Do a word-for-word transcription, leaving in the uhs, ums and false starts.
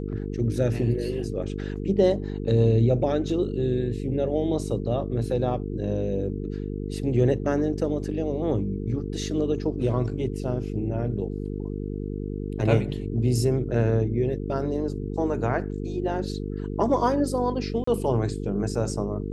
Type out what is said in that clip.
Çok güzel Evet. filmleriniz var. Bir de e, yabancı e, filmler olmasa da mesela e, şimdi yönetmenlerini tam hatırlayamam ama yurt dışında da çok yankı getiren filmler de oldu. Hani Tabii ki. bizim e, yönetmenlerimiz bu konuda gayet iyiler. Ama aynı zamanda şunu da sormak istiyorum mesela sana.